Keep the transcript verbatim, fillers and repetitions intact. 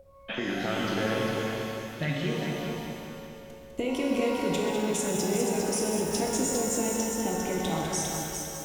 For your time today. Thank you. Thank you again for joining us on today's episode of Texas Insight Healthcare Talks.